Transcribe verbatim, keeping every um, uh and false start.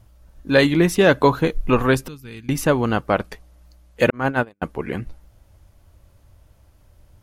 La iglesia acoge los restos de Elisa Bonaparte, hermana de Napoleón.